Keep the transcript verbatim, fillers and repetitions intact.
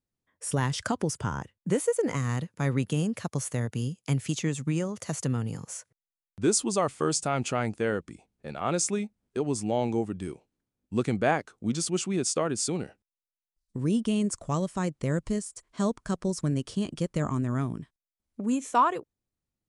slash couplespod. This is an ad by Regain Couples Therapy and features real testimonials. This was our first time trying therapy, and honestly, it was long overdue. Looking back, we just wish we had started sooner. Regain's qualified therapists help couples when they can't get there on their own. We thought it